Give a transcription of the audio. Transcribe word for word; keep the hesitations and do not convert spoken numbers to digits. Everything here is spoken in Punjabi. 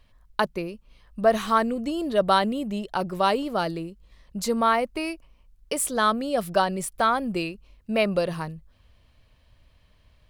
ਅਤੇ ਬਰਹਾਨੂਦੀਨ ਰੱਬਾਨੀ ਦੀ ਅਗਵਾਈ ਵਾਲੇ ਜਮਾਇਤ ਏ ਇਸਲਾਮੀ ਅਫ਼ਗ਼ਾਨਿਸਤਾਨ ਦੇ ਮੈਂਬਰ ਹਨ।